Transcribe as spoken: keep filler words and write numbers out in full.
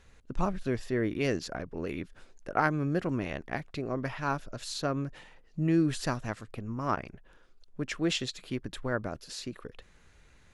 The popular theory is, I believe, that I'm a middleman acting on behalf of some new South African mine, which wishes to keep its whereabouts a secret.